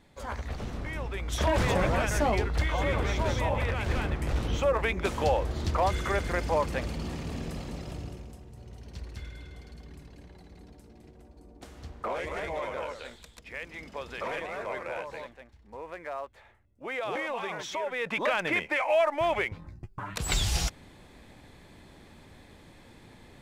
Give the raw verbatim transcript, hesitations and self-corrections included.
Serving the cause. Conscript reporting. Going orders. Changing position. Reporting. Moving out. We are building Soviet economy. Let's keep the ore moving.